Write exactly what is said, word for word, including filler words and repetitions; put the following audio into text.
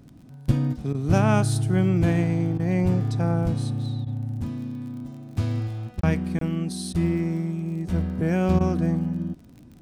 the last remaining tasks. I can see the building